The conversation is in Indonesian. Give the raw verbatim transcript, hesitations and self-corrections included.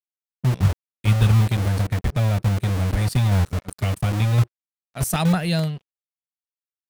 either mungkin venture capital atau mungkin fundraising ya, crowdfunding lah. Sama yang